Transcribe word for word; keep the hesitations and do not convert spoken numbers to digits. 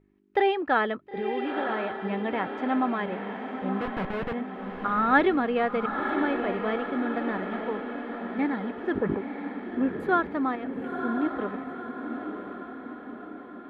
ഇത്രയും കാലം രോഗികളായ ഞങ്ങളുടെ അച്ഛനമ്മമാരെ എൻ്റെ സഹോദരൻ ആരും അറിയാതെ രഹസ്യമായി പരിപാലിക്കുന്നുണ്ടെന്ന് അറിഞ്ഞപ്പോൾ ഞാൻ അത്ഭുതപ്പെട്ടു. നിസ്വാർത്ഥമായ ഒരു പുണ്യപ്രവൃത്തി.